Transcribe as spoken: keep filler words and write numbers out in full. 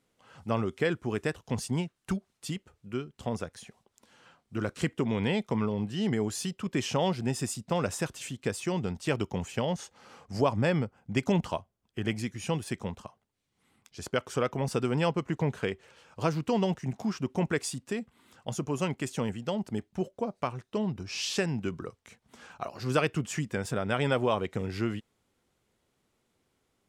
dans lequel pourrait être consigné tout type de transaction. De la crypto-monnaie, comme l'on dit, mais aussi tout échange nécessitant la certification d'un tiers de confiance, voire même des contrats et l'exécution de ces contrats. J'espère que cela commence à devenir un peu plus concret. Rajoutons donc une couche de complexité en se posant une question évidente, mais pourquoi parle-t-on de chaîne de blocs ? Alors, je vous arrête tout de suite, hein, cela n'a rien à voir avec un jeu vidéo.